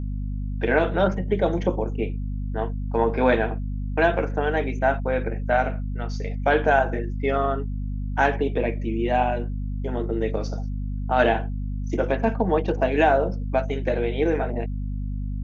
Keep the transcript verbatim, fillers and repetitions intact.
pero no, no se explica mucho por qué, ¿no? Como que, bueno, una persona quizás puede prestar, no sé, falta de atención, alta hiperactividad y un montón de cosas. Ahora, si lo pensás como hechos aislados, vas a intervenir de manera